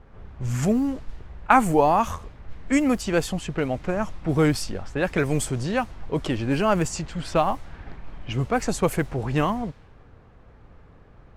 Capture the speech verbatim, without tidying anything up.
vont avoir une motivation supplémentaire pour réussir. C'est-à-dire qu'elles vont se dire « Ok, j'ai déjà investi tout ça, je ne veux pas que ça soit fait pour rien.